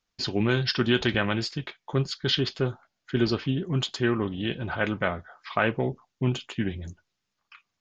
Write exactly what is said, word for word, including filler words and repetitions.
Rummel studierte Germanistik, Kunstgeschichte, Philosophie und Theologie in Heidelberg, Freiburg und Tübingen.